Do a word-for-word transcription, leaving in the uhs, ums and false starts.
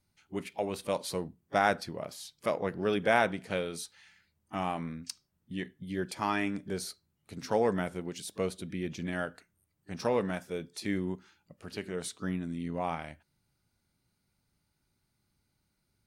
which always felt so bad to us. Felt like really bad because um, you're, you're tying this controller method, which is supposed to be a generic controller method, to a particular screen in the U I.